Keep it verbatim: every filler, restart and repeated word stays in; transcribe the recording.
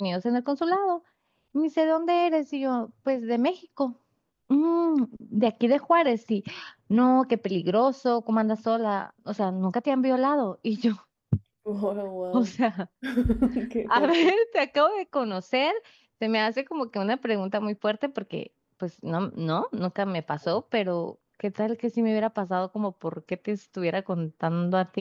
Unidos en el consulado. Y me dice, ¿de dónde eres? Y yo, pues de México. "Mm, de aquí de Juárez, sí. No, qué peligroso, ¿cómo andas sola? O sea, nunca te han violado. Y yo, Oh, o wow. sea, Qué a fuerte. ver, te acabo de conocer. Se me hace como que una pregunta muy fuerte porque, pues, no, no, nunca me pasó, pero ¿qué tal que si me hubiera pasado como por qué te estuviera contando a ti?